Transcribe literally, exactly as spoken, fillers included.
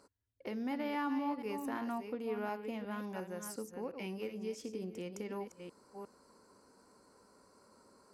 Emmere ya muwogo esaana okuliirwako enva nga za ssupu engeri gye kiri nti etera